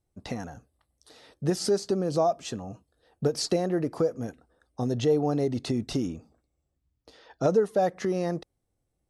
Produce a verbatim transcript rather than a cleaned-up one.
antenna. This system is optional, but standard equipment on the J one eighty-two T. Other factory antennas